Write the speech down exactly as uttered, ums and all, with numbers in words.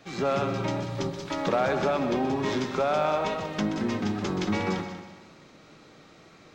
Traz a música.